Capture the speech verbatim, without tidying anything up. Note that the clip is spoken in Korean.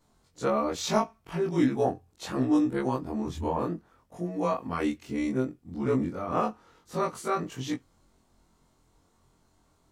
자, 샵 팔구일공, 장문 백 원, 단문 오십 원, 콩과 마이케이는 무료입니다. 설악산 주식